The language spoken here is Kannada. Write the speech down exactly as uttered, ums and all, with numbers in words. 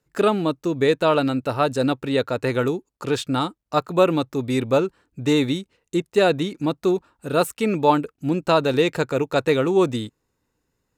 ವಿಕ್ರಮ್ ಮತ್ತು ಬೇತಾಳನಂತಹ ಜನಪ್ರಿಯ ಕಥೆಗಳು, ಕೃಷ್ಣ, ಅಕ್ಬರ್ ಮತ್ತು ಬೀರ್ಬಲ್, ದೇವಿ ಇತ್ಯಾದಿ ಮತ್ತು ರಸ್ಕಿನ್ ಬಾಂಡ್ ಮುಂತಾದ ಲೇಖಕರು ಕತೆಗಳು ಓದಿ.